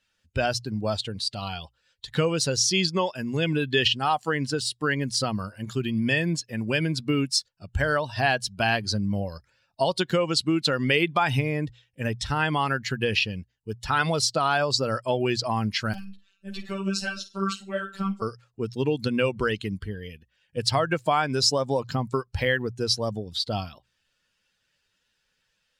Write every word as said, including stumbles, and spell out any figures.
best in Western style. Tecovas has seasonal and limited edition offerings this spring and summer, including men's and women's boots, apparel, hats, bags, and more. All Tecovas boots are made by hand in a time-honored tradition with timeless styles that are always on trend. And Tecovas has first wear comfort with little to no break-in period. It's hard to find this level of comfort paired with this level of style.